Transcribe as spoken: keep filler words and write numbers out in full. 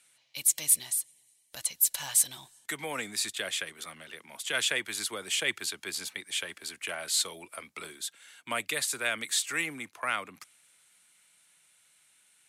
It's business, but it's personal. Good morning, this is Jazz Shapers. I'm Elliot Moss. Jazz Shapers is where the shapers of business meet the shapers of jazz, soul and blues. My guest today, I'm extremely proud and